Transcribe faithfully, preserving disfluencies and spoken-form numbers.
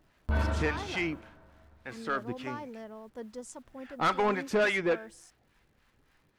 tend sheep, and serve the king. I'm going to tell you that